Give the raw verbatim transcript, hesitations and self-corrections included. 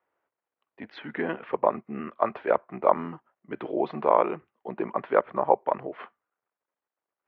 Die Züge verbanden Antwerpen-Dam mit Roosendaal und dem Antwerpener Hauptbahnhof.